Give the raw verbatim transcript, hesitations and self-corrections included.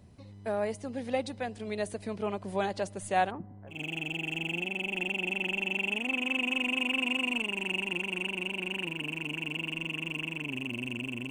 Este un privilegiu pentru mine să fiu împreună cu voi în această seară.